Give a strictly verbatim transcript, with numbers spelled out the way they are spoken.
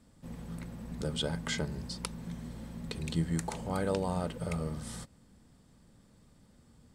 those actions can give you quite a lot of